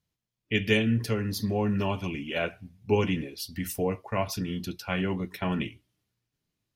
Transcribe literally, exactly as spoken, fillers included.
It then turns more northerly at Bodines before crossing into Tioga County.